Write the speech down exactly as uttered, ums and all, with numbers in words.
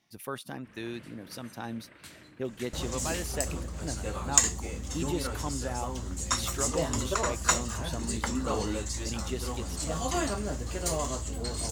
It's a first time dude, you know, sometimes he'll get you, but by the second, no, not record. He just comes out, struggles in the strike zone for some reason, and he just gets